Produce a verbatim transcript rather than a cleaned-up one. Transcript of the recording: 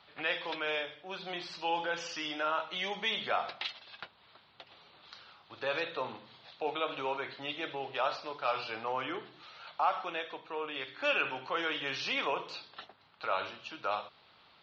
nekome uzmi svoga sina i ubij ga. U devetom poglavlju ove knjige Bog jasno kaže Noju, ako neko prolije krv u kojoj je život, tražit ću da